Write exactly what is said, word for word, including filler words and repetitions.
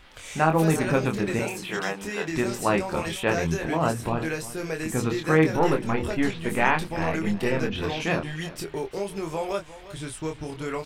Not only because of the danger and the dislike of shedding blood, but because a stray bullet might pierce the gas bag and damage the ship.